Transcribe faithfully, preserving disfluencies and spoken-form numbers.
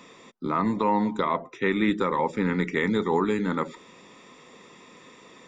Landon gab Kelly daraufhin eine kleine Rolle in einer